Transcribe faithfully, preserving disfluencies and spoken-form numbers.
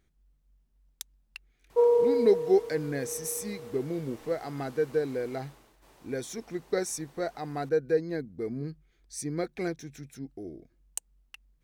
Nu nogo ene si si gbemumu ƒe amadede le la, le suklikpe si ƒe amadede nye gbemu si meklẽ tututu o.